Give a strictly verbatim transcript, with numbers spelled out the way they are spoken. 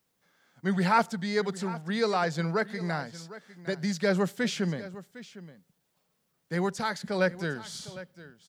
I mean, we have to be able to realize and recognize that these guys were fishermen. They were tax collectors.